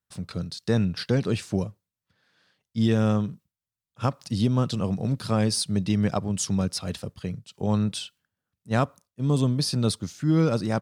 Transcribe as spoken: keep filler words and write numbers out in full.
könnt. Denn stellt euch vor, ihr habt jemanden in eurem Umkreis, mit dem ihr ab und zu mal Zeit verbringt. Und ihr habt immer so ein bisschen das Gefühl, also ihr habt